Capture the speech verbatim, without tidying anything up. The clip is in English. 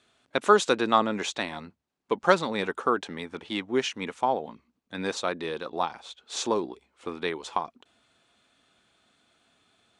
At first I did not understand, but presently it occurred to me that he had wished me to follow him, and this I did at last, slowly, for the day was hot.